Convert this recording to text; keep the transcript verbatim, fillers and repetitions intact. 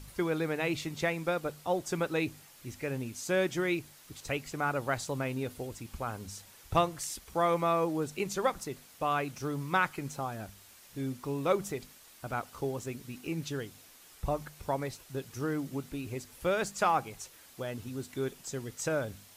through Elimination Chamber, but ultimately he's going to need surgery, which takes him out of WrestleMania forty plans. Punk's promo was interrupted by Drew McIntyre, who gloated about causing the injury. Punk promised that Drew would be his first target when he was good to return.